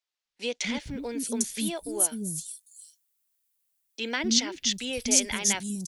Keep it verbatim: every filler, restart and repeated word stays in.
Wir treffen uns um vier Uhr. Die Mannschaft spielte in einer